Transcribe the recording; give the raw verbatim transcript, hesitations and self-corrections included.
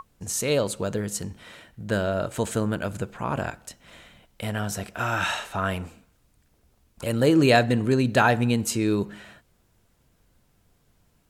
in sales, whether it's in the fulfillment of the product. And I was like, ah, fine. And lately I've been really diving into